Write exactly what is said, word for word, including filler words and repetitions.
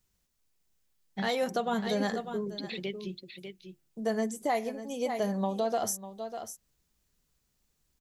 ايوه طبعا، ده انا الحاجات دي. ده انا دي تعجبني جدا الموضوع ده اصلا.